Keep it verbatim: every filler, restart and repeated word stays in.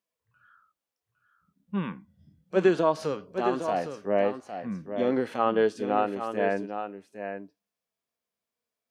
Hmm. But there's also but downsides, there's also right? Downsides, hmm. right? Younger founders do Younger not understand. Do not understand.